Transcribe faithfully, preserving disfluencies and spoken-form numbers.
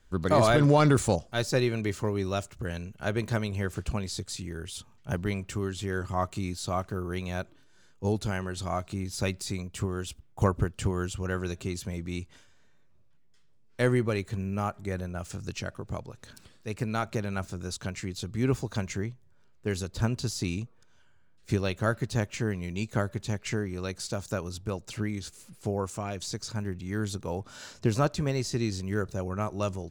Everybody, oh, it's been I, wonderful. I said even before we left, Bryn, I've been coming here for twenty-six years. I bring tours here, hockey, soccer, ringette, old-timers hockey, sightseeing tours, corporate tours, whatever the case may be. Everybody cannot get enough of the Czech Republic. They cannot get enough of this country. It's a beautiful country. There's a ton to see. If you like architecture and unique architecture, you like stuff that was built three, four, five, six hundred years ago. There's not too many cities in Europe that were not leveled